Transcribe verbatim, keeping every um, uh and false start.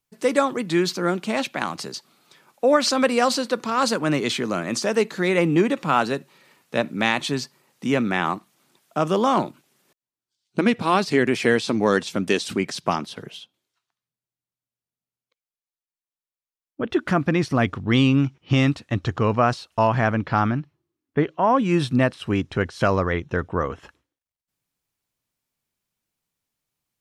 they don't reduce their own cash balances or somebody else's deposit when they issue a loan. Instead, they create a new deposit that matches the amount of the loan. Let me pause here to share some words from this week's sponsors. What do companies like Ring, Hint, and Tecovas all have in common? They all use NetSuite to accelerate their growth.